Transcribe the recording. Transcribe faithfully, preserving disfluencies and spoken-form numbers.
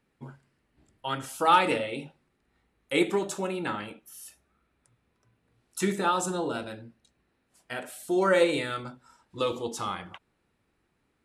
on Friday, April twenty-ninth, two thousand eleven at four A M local time.